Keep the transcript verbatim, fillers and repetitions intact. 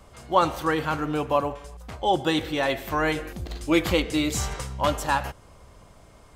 one three hundred milliliter bottle, all B P A free. We keep this on tap